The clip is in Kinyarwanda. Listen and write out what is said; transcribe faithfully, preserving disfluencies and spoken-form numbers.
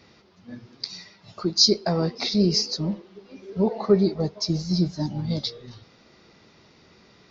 kuki abakristu b'ukuri batizihiza noheli?